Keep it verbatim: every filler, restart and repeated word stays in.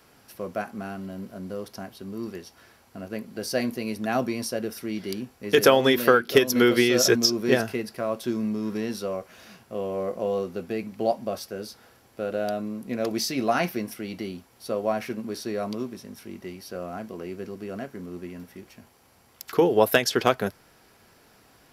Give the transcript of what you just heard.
for Batman and, and those types of movies. And I think the same thing is now being said of three D. Is it's it only, only for kids' only movies. For it's movies, yeah. kids' cartoon movies, or or or the big blockbusters. But um, you know, we see life in three D, so why shouldn't we see our movies in three D? So I believe it'll be on every movie in the future. Cool. Well, thanks for talking.